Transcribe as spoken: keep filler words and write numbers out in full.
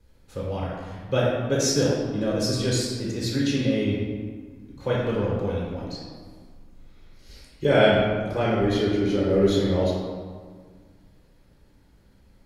foot water. But but still, you know, this is just, it, it's reaching a quite literal boiling point. Yeah, and climate researchers are noticing also